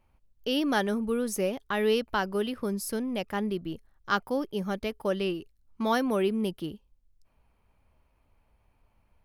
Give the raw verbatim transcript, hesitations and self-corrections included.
এই মানুহবোৰো যে আৰু এই পাগলী শুনচোন নেকান্দিবি আকৌ ইহঁতে কলেই মই মৰিম নেকি